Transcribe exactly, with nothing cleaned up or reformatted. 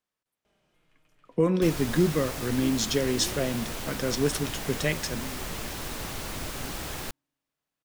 Only the goober remains Jerry's friend, but does little to protect him.